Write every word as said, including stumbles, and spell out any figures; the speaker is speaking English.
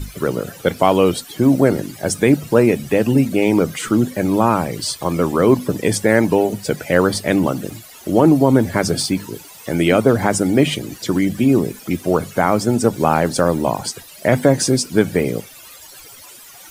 thriller that follows two women as they play a deadly game of truth and lies on the road from Istanbul to Paris and London. One woman has a secret, and the other has a mission to reveal it before thousands of lives are lost. F X's The Veil.